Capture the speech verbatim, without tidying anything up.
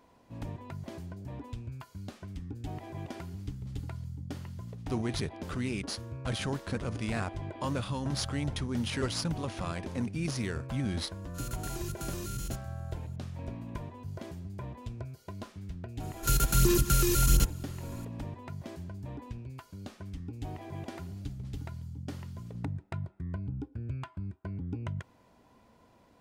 The widget creates a shortcut of the app on the home screen to ensure simplified and easier use.